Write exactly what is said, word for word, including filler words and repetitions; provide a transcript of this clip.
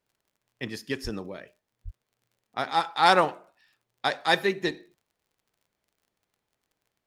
and just gets in the way. I, I, I don't, I, I think that